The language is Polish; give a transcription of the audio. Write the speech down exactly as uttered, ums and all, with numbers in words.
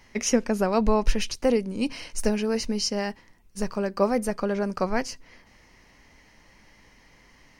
jak się okazało, bo przez cztery dni zdążyłyśmy się zakolegować, zakoleżankować.